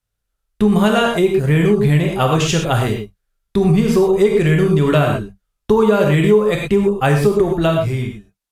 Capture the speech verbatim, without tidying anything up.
तुम्हाला एक रेणू घेणे आवश्यक आहे. तुम्ही जो एक रेणू निवडाल तो या रेडिओ ॲक्टिव्ह आयसोटोपला घेईल.